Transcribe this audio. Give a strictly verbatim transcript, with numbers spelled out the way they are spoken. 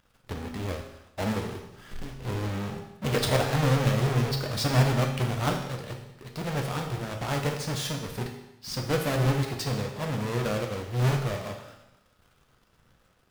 det, det her område. Øh, men jeg tror, der er noget med alle mennesker, og sådan er det nok generelt, at, at det der med forandringer er bare ikke altid super fedt. Så hvorfor er det noget, vi skal til at lave om med noget, der allerede virker, og